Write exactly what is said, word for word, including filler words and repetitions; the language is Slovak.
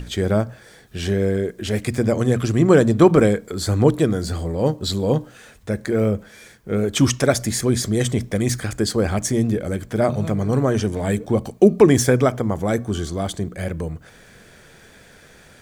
včera, že, že aj keď teda oni akože mimoriadne dobre zhmotnené zlo, zlo tak či už teraz v tých svojich smiešných teniskách, v tej svojej haciende Elektra, uh-huh. on tam má normálne, že vlajku, ako úplný sedlak tam má vlajku, že zvláštnym erbom.